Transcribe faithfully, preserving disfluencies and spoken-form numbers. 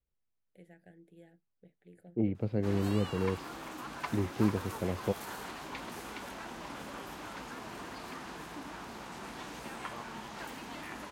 esa cantidad, ¿me explico? Y pasa que hoy en día tenés distintos escalafones.